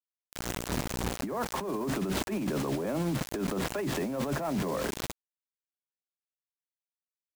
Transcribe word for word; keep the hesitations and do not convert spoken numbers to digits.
Your clue to the speed of the wind is the spacing of the contours.